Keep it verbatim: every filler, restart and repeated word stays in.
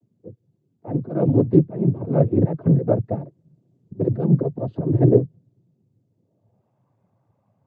ତାଙ୍କର ମୁଦି ପାଇଁ ଭଲ ହୀରା ଖଣ୍ଡେ ଦରକାର। ବେଗମଙ୍କ ପସନ୍ଦ ହେଲେ